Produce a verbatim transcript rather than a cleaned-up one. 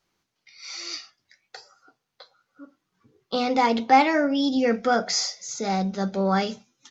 "And I'd better read your books," said the boy.